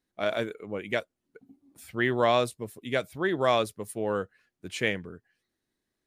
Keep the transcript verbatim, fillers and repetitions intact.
I, I what you got three Raws before you got three Raws before the Chamber.